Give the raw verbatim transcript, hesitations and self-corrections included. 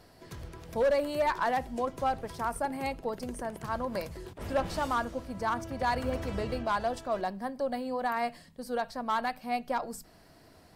हो रही है अलर्ट मोड पर प्रशासन है। कोचिंग संस्थानों में सुरक्षा मानकों की जांच की जा रही है कि बिल्डिंग बालौज का उल्लंघन तो नहीं हो रहा है। जो सुरक्षा मानक हैं क्या उस